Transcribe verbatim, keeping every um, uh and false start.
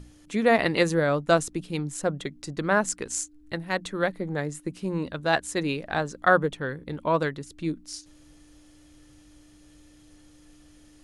Judah and Israel thus became subject to Damascus and had to recognize the king of that city as arbiter in all their disputes.